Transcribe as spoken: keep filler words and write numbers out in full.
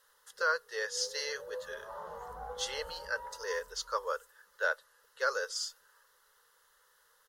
After their stay with her, Jamie and Claire discovered that Gallus